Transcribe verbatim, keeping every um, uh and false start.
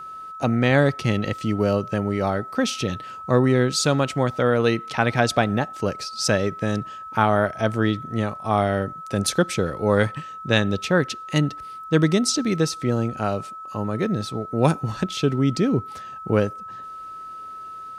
American, if you will, than we are Christian, or we are so much more thoroughly catechized by Netflix, say, than our every, you know, our than Scripture or than the church. And there begins to be this feeling of, oh my goodness, what what should we do with